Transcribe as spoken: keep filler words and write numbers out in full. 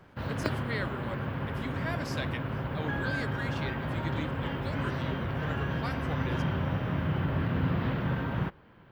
That's it for me, everyone. If you have a second, I would really appreciate it if you could leave a good review on whatever platform it is